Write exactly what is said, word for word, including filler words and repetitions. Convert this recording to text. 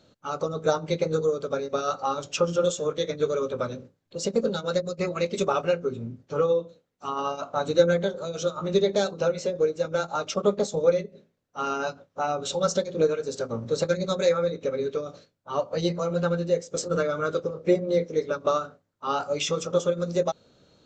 আহ কোনো গ্রামকে কেন্দ্র করে হতে পারে বা আহ, ছোট ছোট শহরকে কেন্দ্র করে হতে পারে। তো সেক্ষেত্রে না আমাদের মধ্যে অনেক কিছু ভাবনার প্রয়োজন। ধরো আহ আহ, যদি আমরা একটা আহ, আমি যদি একটা উদাহরণ হিসেবে বলি যে আমরা আহ, ছোট একটা শহরের আহ আহ, সমাজটাকে তুলে ধরার চেষ্টা করবো, তো সেখানে কিন্তু আমরা এভাবে লিখতে পারি। তো আহ, ওই ওর মধ্যে আমাদের যে এক্সপ্রেশনটা থাকবে, আমরা তো কোনো প্রেম নিয়ে একটু লিখলাম, বা আহ, ওই ছোট শহরের মধ্যে যে